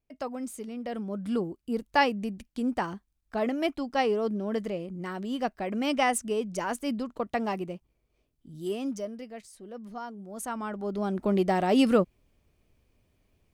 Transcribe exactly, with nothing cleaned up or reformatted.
ತಗೊಂಡ್ ಸಿಲಿಂಡರ್ ಮೊದ್ಲು ಇರ್ತಾ ಇದ್ದಿದ್ಕಿಂತ ಕಡ್ಮೆ ತೂಕ ಇರೋದ್ ನೋಡುದ್ರೆ ನಾವೀಗ ಕಡ್ಮೆ ಗ್ಯಾಸ್‌ಗೆ ಜಾಸ್ತಿ ದುಡ್ಡ್ ಕೊಟ್ಟಂಗಾಗಿದೆ. ಏನ್ ಜನ್ರಿಗಷ್ಟ್ ಸುಲಭ್ವಾಗ್ ಮೋಸ ಮಾಡ್ಬೋದು ಅನ್ಕೊಂಡಿದಾರ ಇವ್ರು?!